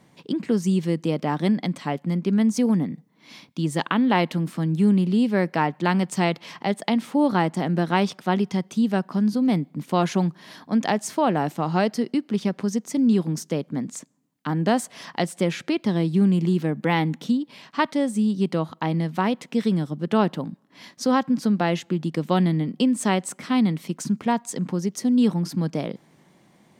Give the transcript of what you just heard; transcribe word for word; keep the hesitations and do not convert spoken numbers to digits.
inklusive der darin enthaltenen Dimensionen. Diese Anleitung von Unilever galt lange Zeit als ein Vorreiter im Bereich qualitativer Konsumentenforschung und als Vorläufer heute üblicher Positionierungsstatements. Anders als der spätere Unilever Brand Key hatte sie jedoch eine weit geringere Bedeutung. So hatten zum Beispiel die gewonnenen Insights keinen fixen Platz im Positionierungsmodell.